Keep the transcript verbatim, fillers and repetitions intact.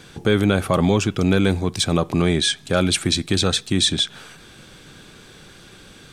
Πρέπει να εφαρμόσει τον έλεγχο της αναπνοής και άλλες φυσικές ασκήσεις